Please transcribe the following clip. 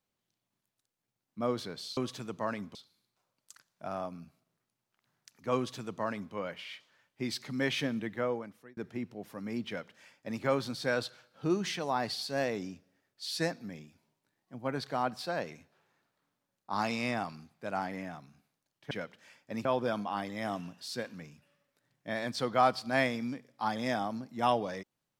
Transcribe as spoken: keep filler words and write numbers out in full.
Moses goes to the burning bush. Um, goes to the burning bush. He's commissioned to go and free the people from Egypt. And he goes and says, who shall I say sent me? And what does God say? I am that I am. To Egypt. And he told them, I am sent me. And so God's name, I am, Yahweh,